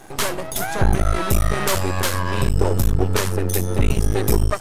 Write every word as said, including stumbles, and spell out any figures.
Al escucharme te dije lo que transmito, un presente triste de un